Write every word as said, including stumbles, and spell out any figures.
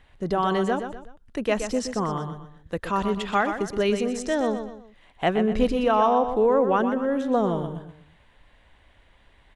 The dawn is up, the guest is gone, the cottage hearth is blazing still. Heaven pity all poor wanderers lone.